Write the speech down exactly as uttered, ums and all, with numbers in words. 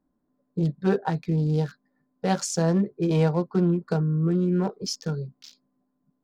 Il peut accueillir personnes et est reconnu comme monument historique.